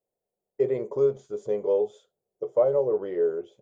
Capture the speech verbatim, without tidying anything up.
It includes the singles "The Final Arrears"